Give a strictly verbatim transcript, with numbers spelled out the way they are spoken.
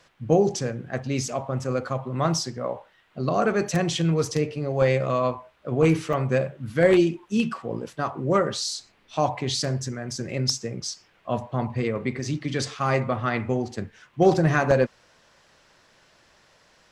Bolton, at least up until a couple of months ago, a lot of attention was taken away of away from the very equal, if not worse, hawkish sentiments and instincts of Pompeo, because he could just hide behind Bolton. Bolton had that